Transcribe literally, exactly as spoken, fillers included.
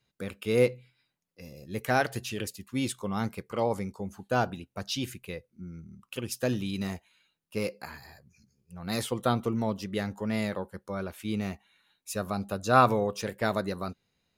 perché eh, le carte ci restituiscono anche prove inconfutabili, pacifiche, mh, cristalline, che eh, non è soltanto il Moggi bianco-nero che poi alla fine si avvantaggiava o cercava di avvantaggiare